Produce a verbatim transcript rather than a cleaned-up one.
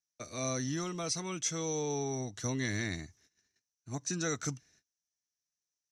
어, 이월 말 삼월 초경에 확진자가 급